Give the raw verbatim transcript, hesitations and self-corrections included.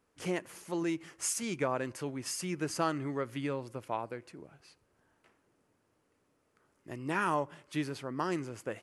can't fully see God until we see the Son who reveals the Father to us. And now Jesus reminds us that